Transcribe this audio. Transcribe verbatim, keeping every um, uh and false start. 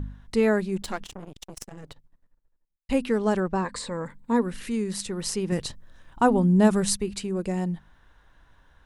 "Dare you touch me," she said. "Take your letter back, sir. I refuse to receive it. I will never speak to you again."